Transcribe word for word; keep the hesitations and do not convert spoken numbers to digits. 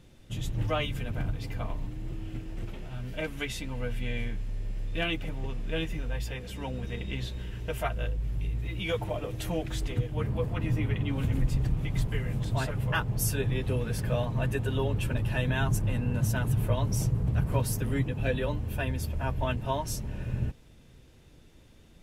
just raving about this car. Um, every single review, the only people, the only thing that they say that's wrong with it is the fact that you got quite a lot of torque steer. What, what, what do you think of it in your limited experience I so far? I absolutely adore this car. I did the launch when it came out in the south of France, across the Route Napoleon, famous Alpine Pass.